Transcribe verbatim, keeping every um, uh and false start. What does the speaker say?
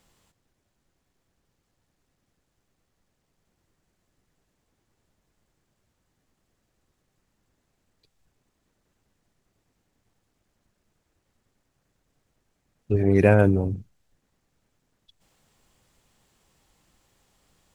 De verano.